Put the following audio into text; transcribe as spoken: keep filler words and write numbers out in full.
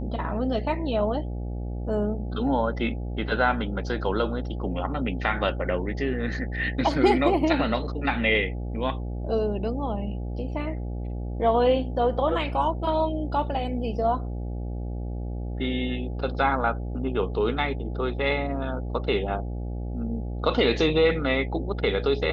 chạm với người khác nhiều ấy. Ừ. Đúng rồi, thì thì thật ra mình mà chơi cầu lông ấy thì cùng lắm là mình phang vợt vào đầu đấy chứ nó chắc là nó cũng không nặng nề, đúng không? Ừ đúng rồi, chính xác. Rồi rồi tối nay có có có plan gì chưa? Thì thật ra là như kiểu tối nay thì tôi sẽ có thể là ừm, có thể là chơi game này, cũng có thể là tôi sẽ